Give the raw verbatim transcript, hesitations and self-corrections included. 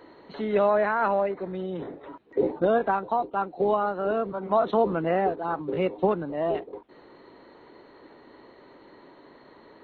สี่หอยห้าหอยก็มีเออต่างครอบต่างครัวเออมันเหมาะสมนั่นแหละตามเหตุผลนั่นแหละ